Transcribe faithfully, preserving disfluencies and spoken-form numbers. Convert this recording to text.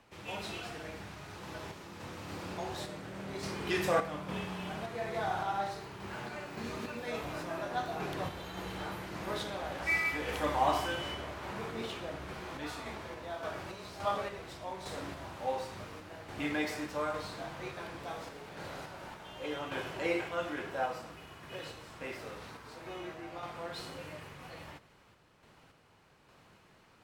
Guitar company. Yeah, yeah. From Austin? Michigan. Michigan. Yeah, but his family is Olsen. Olsen. He makes guitars? eight hundred thousand. eight hundred eight hundred thousand pesos. Pesos. So go with the first.